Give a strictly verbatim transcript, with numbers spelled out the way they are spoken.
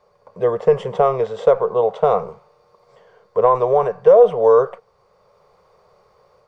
the retention tongue is a separate little tongue. But on the one it does work,